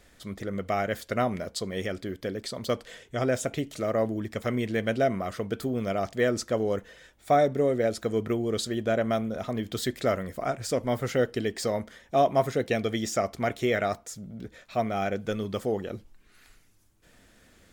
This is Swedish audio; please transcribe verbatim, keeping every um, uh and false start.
som till och med bär efternamnet som är helt ute liksom. Så att jag har läst artiklar av olika familjemedlemmar som betonar att vi älskar vår farbror, vi älskar vår bror och så vidare, men han är ute och cyklar ungefär. Så att man försöker liksom, ja, man försöker ändå visa att markera att han är den udda fågel.